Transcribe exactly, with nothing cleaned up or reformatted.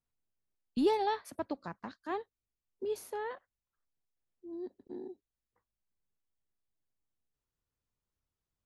Iyalah, sepatu katak kan bisa. Mm-mm.